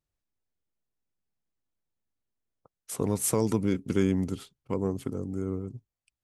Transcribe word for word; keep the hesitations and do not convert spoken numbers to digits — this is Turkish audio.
Sanatsal da bir bireyimdir falan filan diye böyle.